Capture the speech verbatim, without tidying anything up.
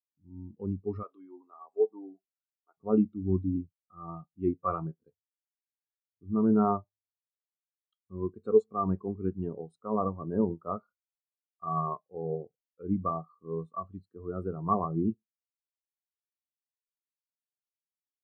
Oni požadujú na vodu, na kvalitu vody a jej parametre. To znamená, keď sa rozprávame konkrétne o skalároch a neónkach a o rybách z afrického jazera Malawi,